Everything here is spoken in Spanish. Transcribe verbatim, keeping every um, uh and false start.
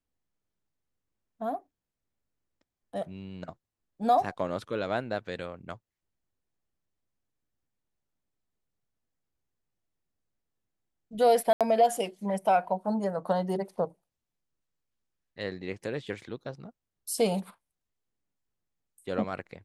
¿Ah? Eh, No. O sea, ¿no? conozco la banda, pero no. Yo esta no me la sé, me estaba confundiendo con el director. El director es George Lucas, ¿no? Sí. Yo lo marqué.